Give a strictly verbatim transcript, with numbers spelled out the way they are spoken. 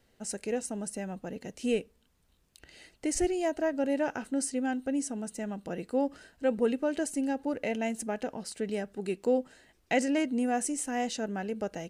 नसकेर समस्यामा परेका थिए। त्यसरी यात्रा गरेर आफ्नो श्रीमान पनि समस्यामा परेको र भोलिपल्ट सिङ्गापुर एयरलाइन्सबाट अस्ट्रेलिया पुगेको एडिलेड निवासी साया शर्माले बताएकी